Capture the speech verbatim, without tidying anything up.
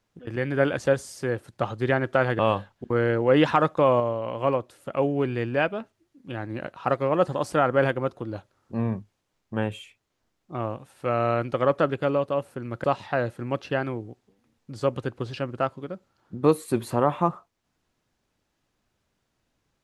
لان ده الاساس في التحضير يعني بتاع الهجمه. اه. و... واي حركه غلط في اول اللعبه، يعني حركه غلط هتاثر على باقي الهجمات كلها. امم. ماشي. اه، فانت جربت قبل كده اللي هو تقف في المكان صح في الماتش يعني، وتظبط البوزيشن بتاعك وكده؟ بص بصراحة،